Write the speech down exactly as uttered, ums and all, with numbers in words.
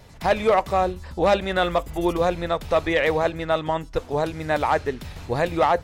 هل يعقل؟ وهل من المقبول؟ وهل من الطبيعي؟ وهل من المنطق؟ وهل من العدل؟ وهل يعد